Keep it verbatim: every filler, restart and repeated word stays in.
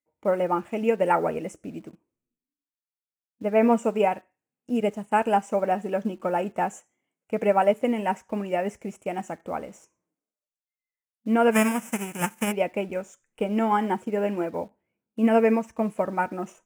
por el Evangelio del agua y el Espíritu. Debemos odiar y rechazar las obras de los nicolaitas que prevalecen en las comunidades cristianas actuales. No debemos seguir la fe de aquellos que no han nacido de nuevo y no debemos conformarnos